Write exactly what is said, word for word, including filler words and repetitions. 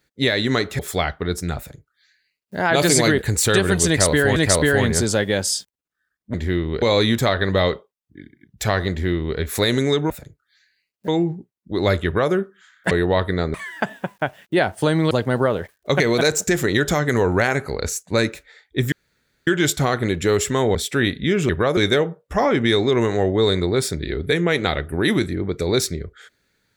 Yeah, you might take flack, but it's nothing. I nothing disagree. Like conservative difference in experience, experiences, I guess. To well, you talking about talking to a flaming liberal thing? Oh, like your brother? Or you're walking down the yeah, flaming like my brother. Okay, well that's different. You're talking to a radicalist. Like if you're, you're just talking to Joe Schmo on the street, usually brother, they'll probably be a little bit more willing to listen to you. They might not agree with you, but they'll listen to you.